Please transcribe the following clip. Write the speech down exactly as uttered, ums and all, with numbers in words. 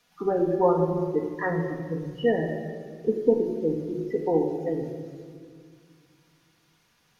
Grade one Lisbon Anglican Church is dedicated to All Saints.